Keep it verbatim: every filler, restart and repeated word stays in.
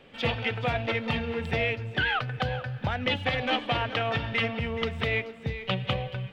Chuck it on the music. Man, me say no bad up the music.